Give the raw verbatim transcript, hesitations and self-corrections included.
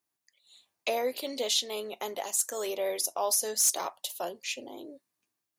Air conditioning and escalators also stopped functioning.